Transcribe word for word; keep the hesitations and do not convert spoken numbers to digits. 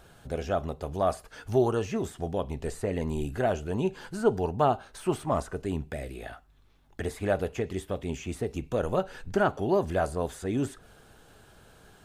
Държавната власт въоръжил свободните селяни и граждани за борба с Османската империя. През хиляда четиристотин шейсет и първа Дракула влязъл в съюз